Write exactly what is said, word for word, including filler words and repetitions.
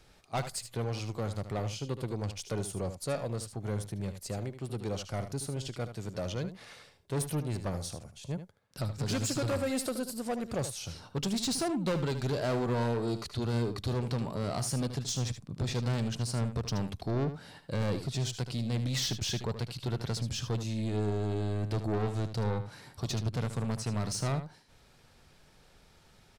akcji, które możesz wykonać na planszy. Do tego masz cztery surowce, one współgrają z tymi akcjami, plus dobierasz karty, są jeszcze karty wydarzeń. To jest trudniej zbalansować, nie? Tak, w grze przygodowej jest to zdecydowanie prostsze. Oczywiście są dobre gry euro, które, którą tą asymetryczność posiadają już na samym początku. I chociaż taki najbliższy przykład, taki, który teraz mi przychodzi do głowy, to chociażby Terraformacja Marsa.